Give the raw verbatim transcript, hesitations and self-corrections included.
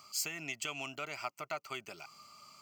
ସେ ନିଜ ମୁଣ୍ଡରେ ହାତଟା ଥୋଇଦେଲା।